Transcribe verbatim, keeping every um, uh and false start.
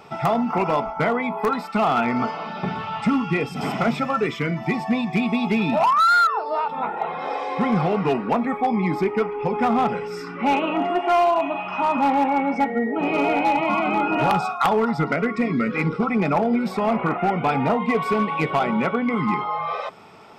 Come for the very first time, two-disc special edition Disney D V D. Bring home the wonderful music of Pocahontas. Paint with all the colors of the wind. Plus hours of entertainment, including an all-new song performed by Mel Gibson, If I Never Knew You.